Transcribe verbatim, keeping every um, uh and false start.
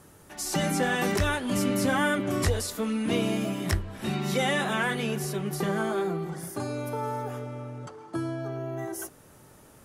Since I've gotten some time just for me, yeah, I need some time.